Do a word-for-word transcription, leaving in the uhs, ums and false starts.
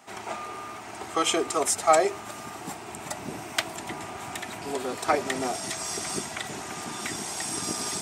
Push it until it's tight. A little bit of tighten the nut.